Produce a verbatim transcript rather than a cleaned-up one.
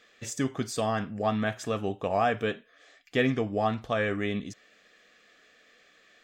They still could sign one max level guy, but getting the one player in is